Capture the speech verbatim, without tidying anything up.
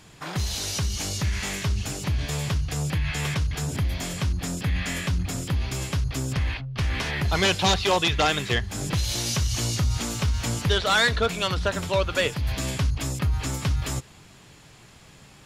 I'm gonna toss you all these diamonds here. There's iron cooking on the second floor of the base.